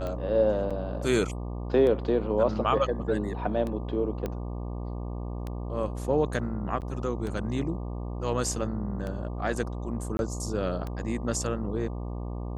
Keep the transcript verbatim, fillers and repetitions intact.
آه طير طير طير هو كان اصلا معاه بيحب اغاني. الحمام والطيور وكده. اه فهو كان معاه الطير ده وبيغني له، اللي هو مثلا آه، عايزك تكون فولاذ آه، حديد مثلا، وايه